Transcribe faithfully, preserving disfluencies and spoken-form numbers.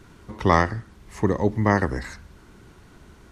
Klaar voor de openbare weg.